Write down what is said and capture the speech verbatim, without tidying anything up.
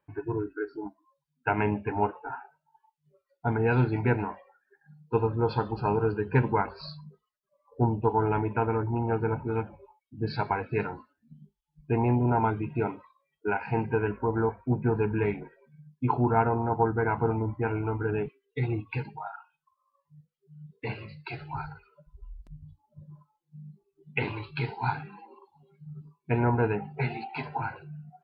Seguro y presuntamente muerta. A mediados de invierno, todos los acusadores de Kedwards, junto con la mitad de los niños de la ciudad, desaparecieron. Temiendo una maldición, la gente del pueblo huyó de Blaine y juraron no volver a pronunciar el nombre de Eli Kedward. Eli Kedward. Eli Kedward. El nombre de Eli Kedward